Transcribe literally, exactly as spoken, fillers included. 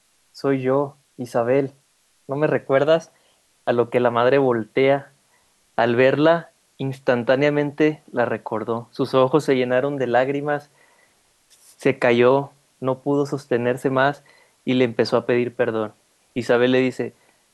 Soy yo, Isabel. ¿No me recuerdas? A lo que la madre voltea. Al verla, instantáneamente la recordó. Sus ojos se llenaron de lágrimas, se cayó, no pudo sostenerse más y le empezó a pedir perdón. Isabel le dice,